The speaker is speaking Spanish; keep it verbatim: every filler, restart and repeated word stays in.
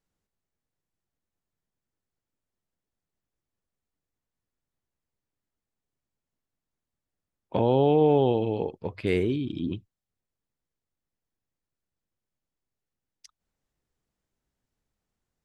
Oh, ok.